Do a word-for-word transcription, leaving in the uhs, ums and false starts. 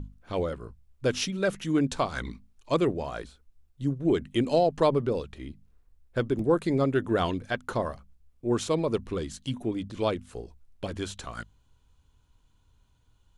however, that she left you in time. Otherwise, you would, in all probability, have been working underground at Kara, or some other place equally delightful by this time.